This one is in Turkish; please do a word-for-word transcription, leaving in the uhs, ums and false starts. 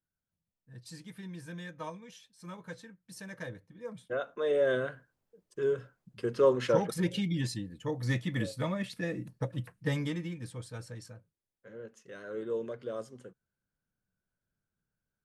E, çizgi film izlemeye dalmış, sınavı kaçırıp bir sene kaybetti biliyor musun? Yapma ya. Tüh. Kötü olmuş Çok arkadaş. zeki birisiydi. Çok zeki birisiydi ama işte tabii dengeli değildi sosyal sayısal. Evet yani öyle olmak lazım tabii.